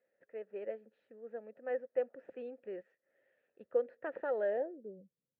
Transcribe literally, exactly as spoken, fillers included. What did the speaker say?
escrever, a gente usa muito mais o tempo simples. E quando tu tá falando,